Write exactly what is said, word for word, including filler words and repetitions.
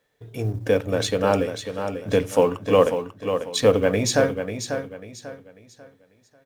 internacionales del folclore se organizan